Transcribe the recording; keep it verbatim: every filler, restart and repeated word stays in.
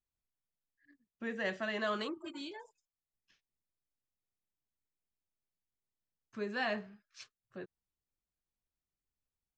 Pois é, falei, não, nem queria. Pois é. Pois,